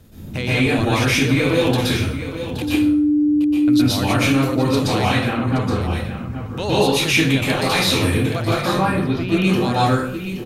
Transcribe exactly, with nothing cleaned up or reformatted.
Hay and water should be available to them, and large enough for them to lie down comfortably. Bulls should be kept isolated, but provided with clean water